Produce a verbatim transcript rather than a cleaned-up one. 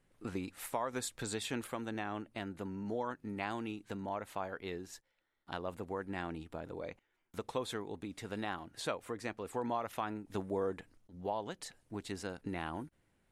the farthest position from the noun, and the more nouny the modifier is, I love the word nouny, by the way, the closer it will be to the noun. So, for example, if we're modifying the word wallet, which is a noun,